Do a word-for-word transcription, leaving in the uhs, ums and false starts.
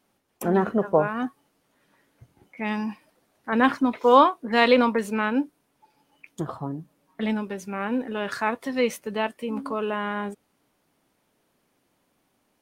אנחנו פה. כן, אנחנו פה, ועלינו בזמן. נכון. עלינו בזמן, לא איחרתי והסתדרתי עם כל ה...